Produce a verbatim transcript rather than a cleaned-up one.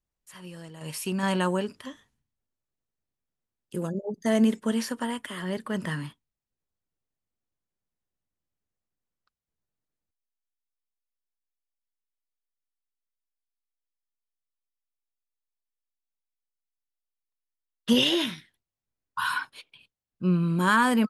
¿Sabía de la vecina de la vuelta? Igual me gusta venir por eso para acá. A ver, cuéntame. ¿Qué? Madre